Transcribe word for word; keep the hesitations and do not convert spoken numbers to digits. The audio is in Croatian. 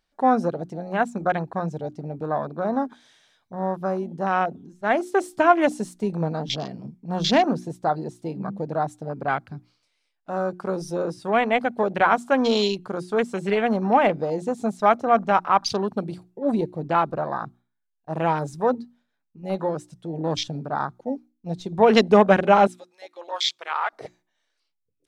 konzervativan, ja sam barem konzervativno bila odgojena, ovaj, da zaista stavlja se stigma na ženu. Na ženu se stavlja stigma kod rastave braka. Kroz svoje nekakvo odrastanje i kroz svoje sazrijevanje moje veze sam shvatila da apsolutno bih uvijek odabrala razvod nego ostati u lošem braku. Znači bolje dobar razvod nego loš brak.